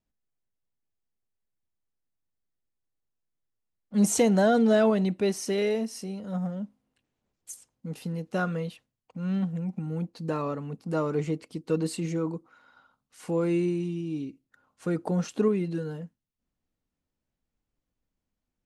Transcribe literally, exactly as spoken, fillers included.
Encenando, né? O N P C, sim, aham. Infinitamente. Uhum, muito da hora, muito da hora. O jeito que todo esse jogo foi foi construído, né?